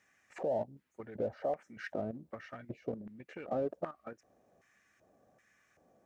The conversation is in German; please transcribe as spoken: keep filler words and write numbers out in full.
Form wurde der Scharfsensstein wahrscheinlich schon im Mittelalter als